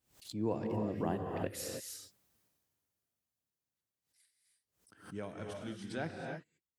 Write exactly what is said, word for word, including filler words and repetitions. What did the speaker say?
You are in the right place. Yeah, absolutely, Zach.